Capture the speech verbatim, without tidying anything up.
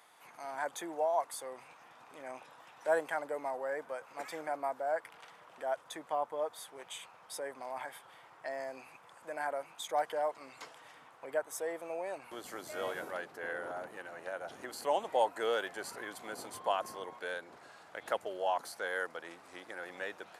Uh, I had two walks, so, you know, that didn't kind of go my way, but my team had my back. Got two pop-ups, which saved my life. And then I had a strikeout, and we got the save and the win. He was resilient right there. Uh, you know, he had a, he was throwing the ball good. He just he was missing spots a little bit, and a couple walks there. But he, he you know he made the